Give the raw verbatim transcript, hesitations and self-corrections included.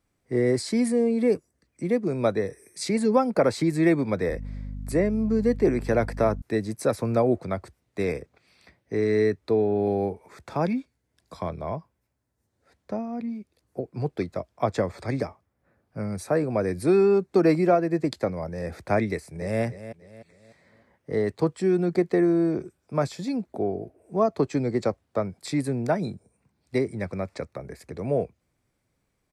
えー、シーズンイレブンまで、シーズンワンからシーズンイレブンまで全部出てるキャラクターって実はそんな多くなくって、えっと、ふたりかな ?ふたり、お、もっといた。あ、違う、ふたりだ。うん、最後までずーっとレギュラーで出てきたのはね、ふたりですね。えー、途中抜けてる、まあ主人公は途中抜けちゃった、シーズンナインでいなくなっちゃったんですけども、